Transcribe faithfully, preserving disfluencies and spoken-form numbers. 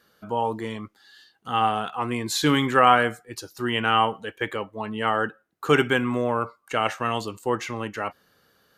ball game. Uh, on the ensuing drive, it's a three and out. They pick up one yard. Could have been more. Josh Reynolds unfortunately dropped